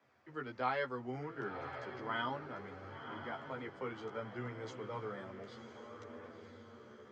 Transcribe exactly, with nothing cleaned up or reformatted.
For to die of a wound or to drown. I mean, we've got plenty of footage of them doing this with other animals.